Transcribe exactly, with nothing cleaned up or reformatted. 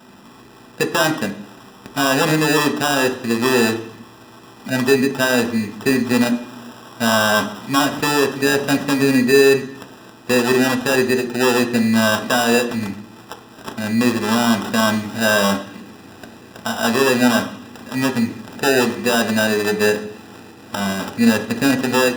the content. Uh, when he added tires to the gears and did the tires and tubes in it, uh, not sure if the gas tank's going to do any good, but we want to try to get it to where we can uh, tie it and, and move it around some. Uh, I, I really want to, I'm looking forward to diving out of it a bit. Uh, you know, it's the kind of